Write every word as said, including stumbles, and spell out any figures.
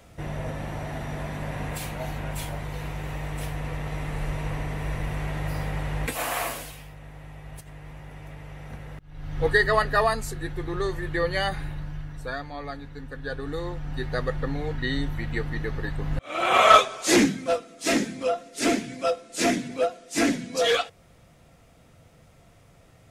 Oke kawan-kawan, segitu dulu videonya. Saya mau lanjutin kerja dulu. Kita bertemu di video-video berikutnya.